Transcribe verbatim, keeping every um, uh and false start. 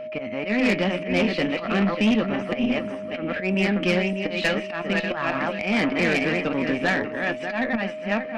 Consider your destination for unbeatable savings, from premium gifts to show-stopping flowers and irresistible desserts. Start by